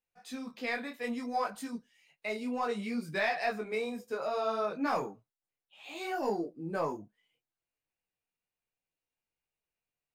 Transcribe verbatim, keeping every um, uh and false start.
two candidates and you want to and you want to use that as a means to uh no. Hell no.